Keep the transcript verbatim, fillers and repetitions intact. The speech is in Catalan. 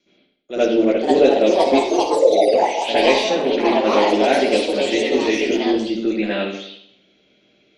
Les obertures dels pisos segueixen un ritme regular i els mateixos eixos longitudinals.